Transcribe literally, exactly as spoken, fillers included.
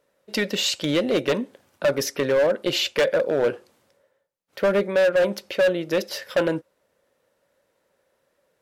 tú de skia ligan, agus go leor isce a ól. Tuairg me roinnt peolaí duit chun an